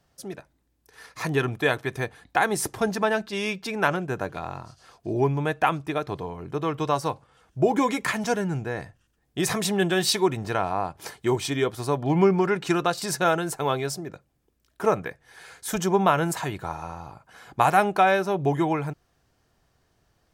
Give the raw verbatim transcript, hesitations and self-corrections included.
습니다. 한여름 뙤약볕에 땀이 스펀지 마냥 찍찍 나는 데다가 온몸에 땀띠가 도돌도돌 돋아서 목욕이 간절했는데 이 삼십 년 전 시골인지라 욕실이 없어서 물물물을 길어다 씻어야 하는 상황이었습니다. 그런데 수줍음 많은 사위가 마당가에서 목욕을 한